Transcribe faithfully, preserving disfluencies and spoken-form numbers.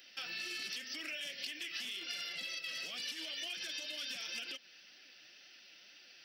Kithure Kindiki wakiwa moja kwa moja na